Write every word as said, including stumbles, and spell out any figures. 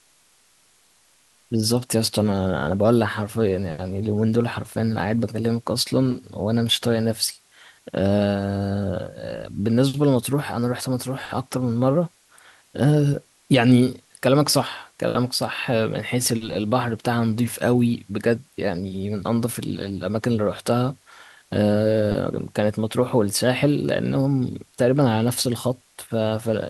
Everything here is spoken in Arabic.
بالظبط يا اسطى، انا انا بقول لك حرفيا يعني اليومين دول حرفيا انا قاعد بكلمك اصلا وانا مش طايق نفسي. آه بالنسبه لمطروح، انا رحت مطروح اكتر من مره. آه يعني كلامك صح، كلامك صح، آه، من حيث ال- البحر بتاعها نضيف قوي بجد، يعني من انظف ال- الاماكن اللي روحتها. آه كانت مطروح والساحل لانهم تقريبا على نفس الخط.